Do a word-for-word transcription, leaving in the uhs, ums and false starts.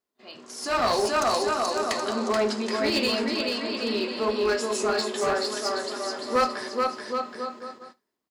So, so, so, I'm going to be creating the vocalist slash guitarist Rook, Rook, Rook, Rook,